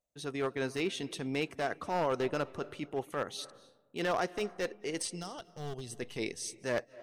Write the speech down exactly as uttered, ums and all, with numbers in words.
of the organization to make that call, or are they going to put people first? You know, I think that it's not always the case that